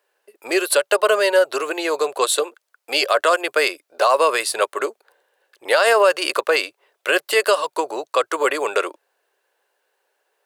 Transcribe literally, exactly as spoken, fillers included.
మీరు చట్టపరమైన దుర్వినియోగం కోసం మీ అటార్నీపై దావా వేసినప్పుడు, న్యాయవాది ఇకపై ప్రత్యేక హక్కుకు కట్టుబడి ఉండరు.